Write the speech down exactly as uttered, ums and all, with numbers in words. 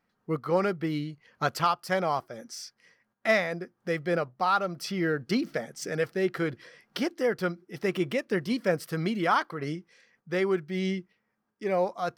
were going to be a top ten offense, and they've been a bottom tier defense. And if they could get their to, if they could get their defense to mediocrity, they would be, you know, a,